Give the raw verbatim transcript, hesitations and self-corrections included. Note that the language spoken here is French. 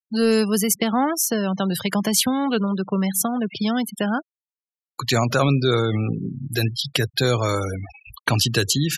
de vos espérances en termes de fréquentation, de nombre de commerçants, de clients, et cetera? Écoutez, en termes de, d'indicateurs euh, quantitatifs,